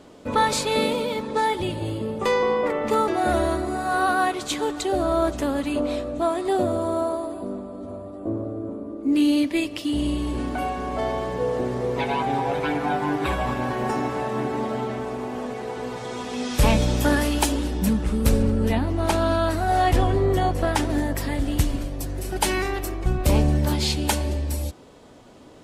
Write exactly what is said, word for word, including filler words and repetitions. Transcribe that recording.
পাশে পালি তোমার ছোট তরি বলো নেবে কি এক পাই নুপুর আমার অন্য পা খালি